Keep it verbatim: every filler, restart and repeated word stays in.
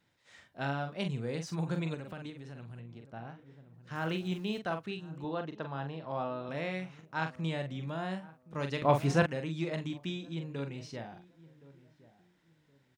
Um, anyway, semoga minggu depan dia bisa nemenin kita. Kali ini tapi gue ditemani oleh Agnia Dima, Project Officer dari U N D P Indonesia.